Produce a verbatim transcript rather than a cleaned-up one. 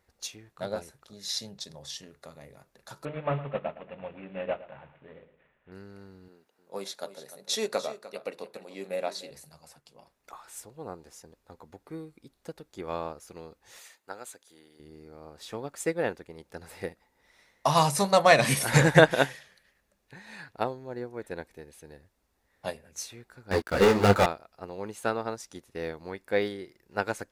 中華街長か。崎新地の中華街があって、角煮まんとかがとても有名だったはずで、うーん。美味しかったですね。中華がやっぱりとっても有名らしいです、長崎は。あ、そうなんですね。なんか僕行った時は、その、長崎は小学生ぐらいの時に行ったので、ああ、そんな前なんですね。あんまり覚えてなくてですね。はいはい。中華街か。え、なんか、あの、大西さんの話聞いてて、もう一回長崎